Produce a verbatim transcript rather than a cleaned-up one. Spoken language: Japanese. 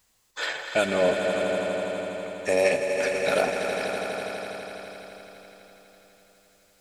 あの、えーだから、